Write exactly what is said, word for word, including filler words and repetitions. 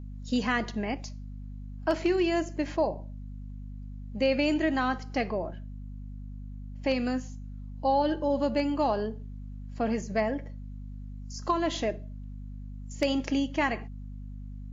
he had met a few years before. Devendranath Tagore, famous all over Bengal for his wealth, scholarship, saintly character.